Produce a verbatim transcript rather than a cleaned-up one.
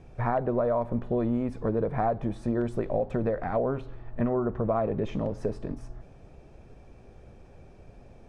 had to lay off employees or that have had to seriously alter their hours in order to provide additional assistance.